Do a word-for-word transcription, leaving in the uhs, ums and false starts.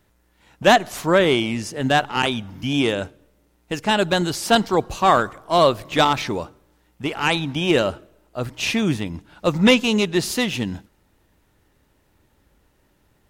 That phrase and that idea has kind of been the central part of Joshua. The idea of choosing, of making a decision.